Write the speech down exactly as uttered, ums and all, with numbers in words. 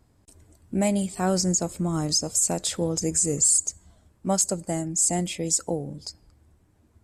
Many thousands of miles of such walls exist, most of them centuries old.